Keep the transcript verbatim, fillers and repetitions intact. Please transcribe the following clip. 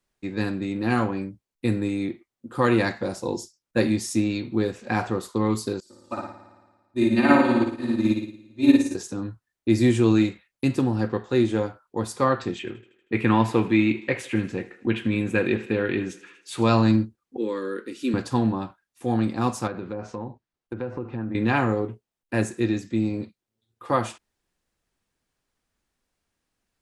than the narrowing in the cardiac vessels that you see with atherosclerosis. The narrowing within the venous system is usually intimal hyperplasia or scar tissue. It can also be extrinsic, which means that if there is swelling or a hematoma forming outside the vessel, the vessel can be narrowed as it is being crushed